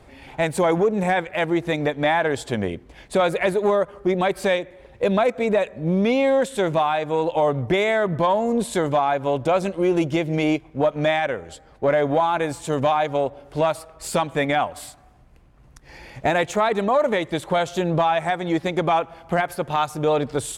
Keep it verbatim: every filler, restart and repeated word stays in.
And so I wouldn't have everything that matters to me. So as, as it were, we might say, it might be that mere survival or bare bones survival doesn't really give me what matters. What I want is survival plus something else. And I tried to motivate this question by having you think about perhaps the possibility that the